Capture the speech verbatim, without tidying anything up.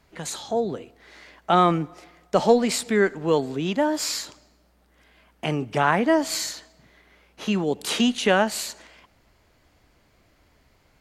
make us holy. Um, the Holy Spirit will lead us and guide us. He will teach us